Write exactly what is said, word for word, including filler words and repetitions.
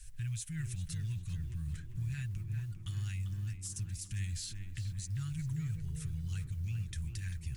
and it was fearful to look on a brute who had but one eye in the midst of his face, and it was not agreeable for the like of me to attack him.